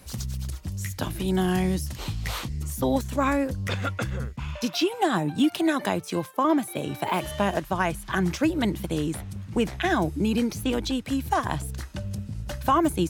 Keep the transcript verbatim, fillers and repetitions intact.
Stuffy nose. Sore throat. Did you know you can now go to your pharmacy for expert advice and treatment for these without needing to see your G P first? Pharmacies